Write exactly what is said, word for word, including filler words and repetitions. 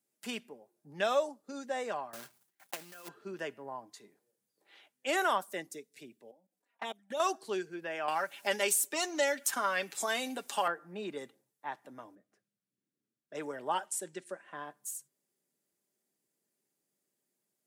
people know who they are and know who they belong to. Inauthentic people have no clue who they are, and they spend their time playing the part needed at the moment. They wear lots of different hats.